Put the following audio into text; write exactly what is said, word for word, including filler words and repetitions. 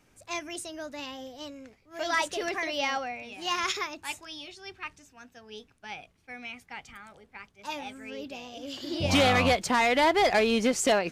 every single day and for like two or perfect. three hours. Yeah, yeah like we usually practice once a week, but for America's Got Talent we practice every, every day. day. Yeah. Do you ever get tired of it, or are you just so excited?